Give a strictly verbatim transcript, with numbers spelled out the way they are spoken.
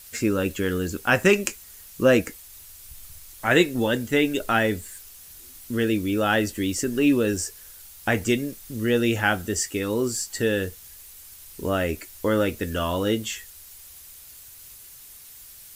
actually like journalism. I think, like, I think one thing I've really realized recently was I didn't really have the skills to, like, or, like, the knowledge